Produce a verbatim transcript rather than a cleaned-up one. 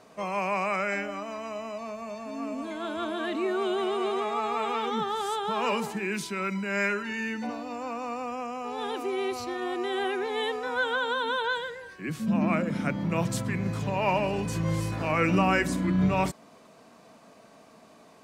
I am that you are a visionary man, a visionary man. If I had not been called, our lives would not